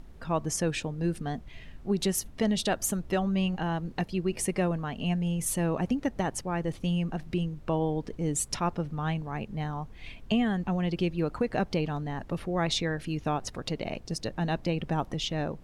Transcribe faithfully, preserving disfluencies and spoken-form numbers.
called The Social Movement. We just finished up some filming um, a few weeks ago in Miami, so I think that that's why the theme of being bold is top of mind right now. And I wanted to give you a quick update on that before I share a few thoughts for today, just a, an update about the show.